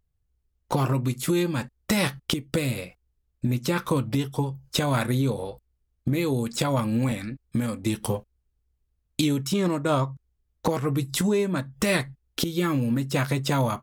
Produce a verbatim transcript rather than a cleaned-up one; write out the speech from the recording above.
Koth obicwe matek ki pe ni cako odiko cawa aryo me o cawa ang'wen me odiko. I otieno dok koth obicwe matek ki yamo me cake cawa